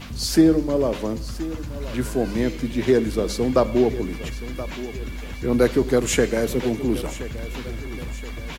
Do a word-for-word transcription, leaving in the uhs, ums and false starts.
ser uma alavanca de fomento e de realização da boa política. E onde é que eu quero chegar a essa conclusão?